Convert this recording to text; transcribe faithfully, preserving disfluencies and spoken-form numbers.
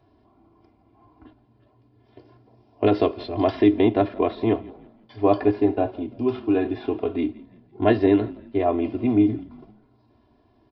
Olha só, pessoal, amassei bem, tá? Ficou assim, ó. Vou acrescentar aqui duas colheres de sopa de maisena, que é amido de milho.